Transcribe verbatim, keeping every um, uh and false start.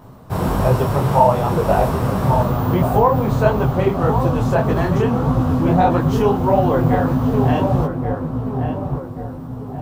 as if from falling on the back. Before we send the paper to the second engine, we have a chilled roller here. And